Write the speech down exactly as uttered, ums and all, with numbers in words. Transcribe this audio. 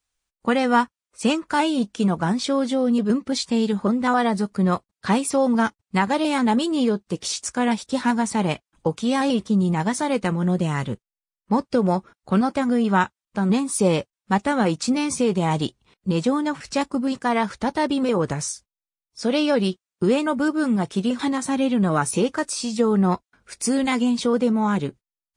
これは、浅海域の岩礁上に分布しているホンダワラ属の海藻が流れや波によって基質から引き剥がされ、沖合域に流されたものである。もっとも、この類は多年生、またはいちねん生であり、根状の付着部位から再び芽を出す。それより上の部分が切り離されるのは生活史上の普通な現象でもある。